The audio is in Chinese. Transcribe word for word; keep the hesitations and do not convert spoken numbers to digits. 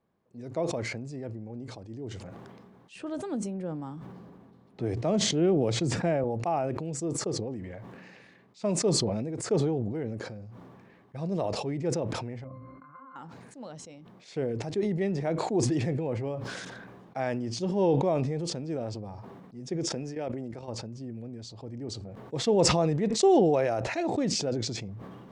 你的高考成绩要比模拟考低六十分。说的这么精准吗？对，当时我是在我爸公司的厕所里边上厕所呢，那个厕所有五个人的坑，然后那老头一定要在我旁边上。啊，这么恶心？是，他就一边解开裤子一边跟我说：“哎，你之后过两天出成绩了是吧？你这个成绩要比你高考成绩模拟的时候低六十分。”我说：“我操，你别咒我呀，太晦气了这个事情。”